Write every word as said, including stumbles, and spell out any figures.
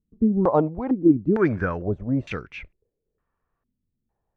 What they were unwittingly doing, though, was research.